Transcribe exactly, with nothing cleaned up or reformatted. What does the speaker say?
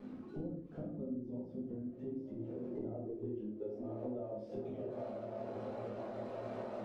Pork cutlet is also very tasty, but not religion does not allow sick.